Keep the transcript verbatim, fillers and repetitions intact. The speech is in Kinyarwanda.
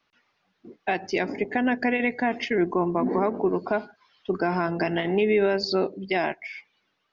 Ati “Afurika n'akarere kacu bigomba guhaguruka tugahangana n'ibibazo byacu